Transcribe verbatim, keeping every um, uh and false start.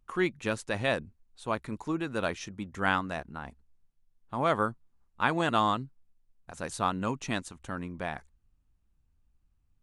creek just ahead, so I concluded that I should be drowned that night. However, I went on, as I saw no chance of turning back.